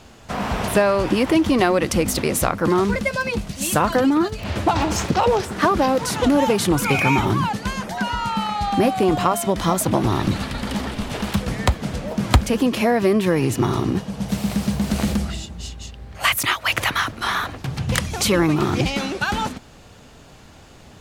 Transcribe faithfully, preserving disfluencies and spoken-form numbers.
So, you think you know what it takes to be a soccer mom? Soccer mom? How about motivational speaker mom? Make the impossible possible mom. Taking care of injuries mom. Let's not wake them up mom. Cheering mom.